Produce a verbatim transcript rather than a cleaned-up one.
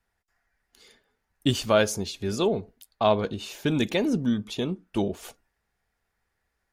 Ich weiß nicht wieso, aber ich finde Gänseblümchen doof.